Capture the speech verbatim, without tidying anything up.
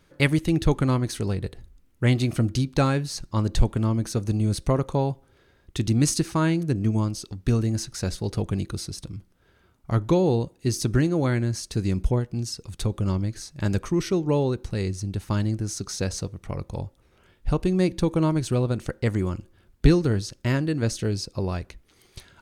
Everything tokenomics related, ranging from deep dives on the tokenomics of the newest protocol to demystifying the nuance of building a successful token ecosystem. Our goal is to bring awareness to the importance of tokenomics and the crucial role it plays in defining the success of a protocol, helping make tokenomics relevant for everyone, builders and investors alike.